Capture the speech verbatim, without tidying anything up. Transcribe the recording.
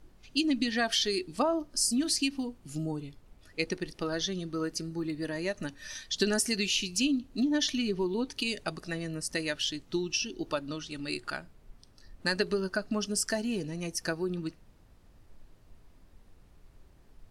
и набежавший вал снес его в море. Это предположение было тем более вероятно, что на следующий день не нашли его лодки, обыкновенно стоявшие тут же у подножья маяка. Надо было как можно скорее нанять кого-нибудь